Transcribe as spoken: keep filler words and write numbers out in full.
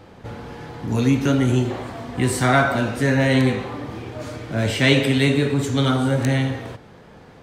गोली तो नहीं, ये सारा कल्चर है, ये शाही किले के कुछ मनाज़र हैं।